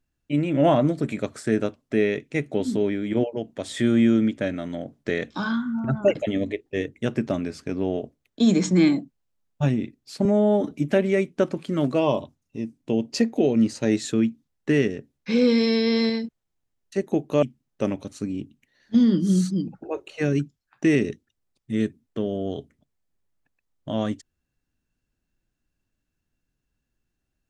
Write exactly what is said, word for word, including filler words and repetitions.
に、まあ、あの時学生だって、結構うん。そういうヨーロッパ周遊みたいなのって、ああ、何回かに分けてやってたんですけど、いいですね。はい、そのイタリア行った時のが、えっと、チェコに最初行って、へえ。チェコから行ったのか次、うんうんスうん。ロバキア行って、えっと、あ、